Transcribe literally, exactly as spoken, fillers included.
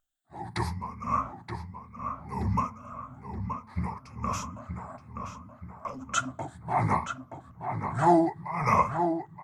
Out of mana, out of mana, no mana, no mana, not enough, not enough, out of mana, no mana, no mana.